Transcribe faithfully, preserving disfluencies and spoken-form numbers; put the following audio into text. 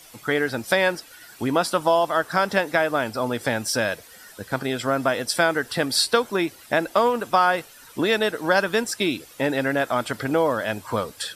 creators and fans. We must evolve our content guidelines, OnlyFans said. The company is run by its founder, Tim Stokely, and owned by Leonid Radovinsky, an internet entrepreneur, end quote.